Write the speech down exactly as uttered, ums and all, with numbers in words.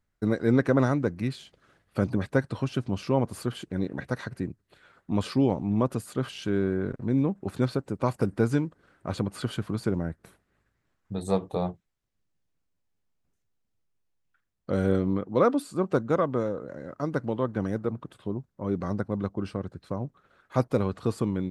لان لأن كمان عندك جيش. فانت محتاج تخش في مشروع ما تصرفش، يعني محتاج حاجتين: مشروع ما تصرفش منه، وفي نفس الوقت تعرف تلتزم عشان ما تصرفش الفلوس اللي معاك. بالظبط اه. أم، والله بص، زي ما انت تجرب. آه، عندك موضوع الجمعيات ده ممكن تدخله، او يبقى عندك مبلغ كل شهر تدفعه، حتى لو هيتخصم من